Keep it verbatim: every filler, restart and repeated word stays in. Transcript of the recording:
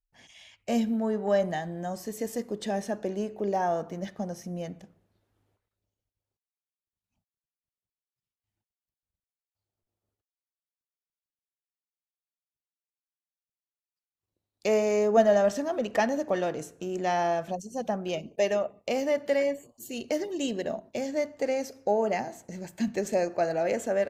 Es muy buena. No sé si has escuchado esa película o tienes conocimiento. Eh, bueno, la versión americana es de colores y la francesa también, pero es de tres, sí, es de un libro, es de tres horas, es bastante, o sea, cuando la vayas a ver,